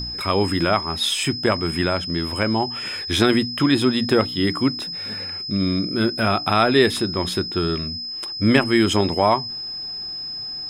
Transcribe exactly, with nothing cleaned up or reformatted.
Trahaut-Villars, un superbe village, mais vraiment, j'invite tous les auditeurs qui écoutent à, à aller dans cet euh, merveilleux endroit